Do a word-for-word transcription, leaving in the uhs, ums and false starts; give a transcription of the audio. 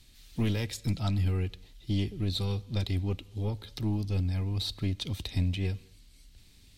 Relaxed and unhurried, he resolved that he would walk through the narrow streets of Tangier.